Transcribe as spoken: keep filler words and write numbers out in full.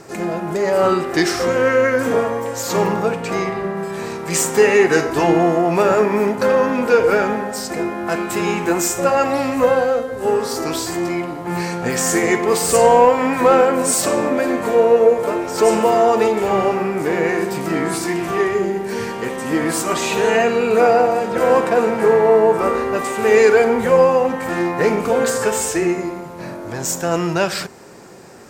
Med allt det sköna som hör till, visst är det då man kunde önska att tiden stannar och står still. Nej, se på sommaren som en gåva, som aning om ett ljus vill ge. Ett ljus vars källa jag kan lova att fler än jag en gång ska se. Men stanna